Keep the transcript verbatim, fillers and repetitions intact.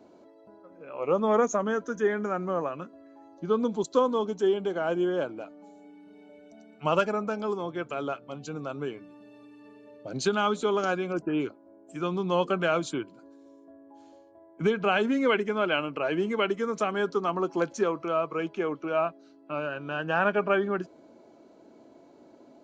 ഓരോന്നും ഓരോ സമയത്ത് ചെയ്യേണ്ട നന്മകളാണ്. ഇതൊന്നും പുസ്തകം നോക്കി ചെയ്യേണ്ട കാര്യമേ അല്ല. മതഗ്രന്ഥങ്ങൾ നോക്കിയിട്ടല്ല മനുഷ്യന് നന്മ ചെയ്യേണ്ടത്. മനുഷ്യന് ആവശ്യമുള്ള കാര്യങ്ങൾ ചെയ്യുക. ഇതൊന്നും നോക്കേണ്ട ആവശ്യമില്ല. ഇത് ഡ്രൈവിംഗ് പഠിക്കുന്ന പോലെയാണ്. ഡ്രൈവിംഗ് പഠിക്കുന്ന സമയത്ത് നമ്മൾ ക്ലച്ച് ഔട്ടുക, ബ്രേക്ക് ഔട്ടുക. ഞാനൊക്കെ ഡ്രൈവിംഗ് പഠിച്ചു